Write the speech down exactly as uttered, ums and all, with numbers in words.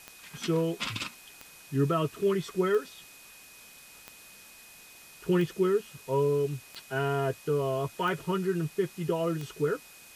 So you're about twenty squares. twenty squares um, at uh, five hundred fifty dollars a square.